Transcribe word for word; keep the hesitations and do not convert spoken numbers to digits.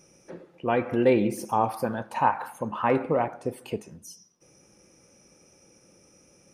like lace after an attack from hyperactive kittens.